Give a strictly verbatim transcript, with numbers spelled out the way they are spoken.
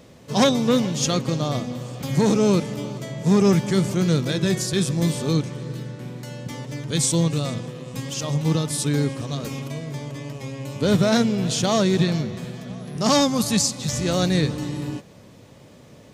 Alnın şakına vurur, vurur küfrünü medetsiz muzur. Ve sonra Şahmurat suyu kanar. Ve ben şairim, namus isyanı